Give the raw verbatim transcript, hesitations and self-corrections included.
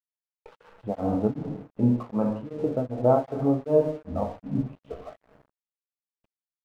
Jansen kommentierte seine Werke nur selten auf die übliche Weise.